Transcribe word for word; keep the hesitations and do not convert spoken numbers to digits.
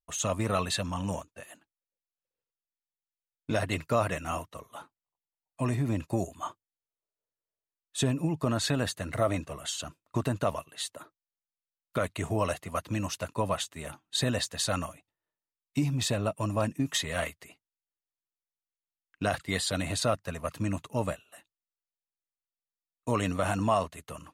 saa virallisemman luonteen. Lähdin kahden autolla. Oli hyvin kuuma. Söin ulkona Celesten ravintolassa, kuten tavallista. Kaikki huolehtivat minusta kovasti ja Celeste sanoi, ihmisellä on vain yksi äiti. Lähtiessäni he saattelivat minut ovelle. Olin vähän maltiton,